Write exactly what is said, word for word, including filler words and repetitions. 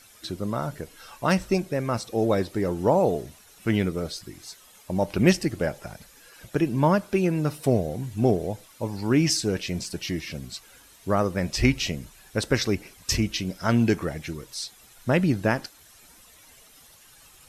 to the market. I think there must always be a role for universities. I'm optimistic about that. But it might be in the form more of research institutions rather than teaching, especially teaching undergraduates. Maybe that